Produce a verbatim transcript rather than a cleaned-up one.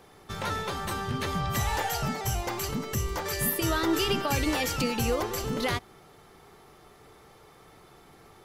Shivangi recording studio.